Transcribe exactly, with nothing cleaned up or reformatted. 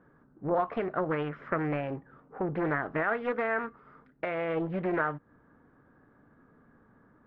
walking away from men who do not value them, and you do not